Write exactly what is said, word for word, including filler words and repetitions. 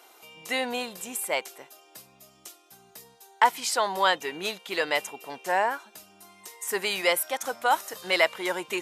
deux mille dix-sept. Affichant moins de mille kilomètres au compteur, ce V U S quatre portes met la priorité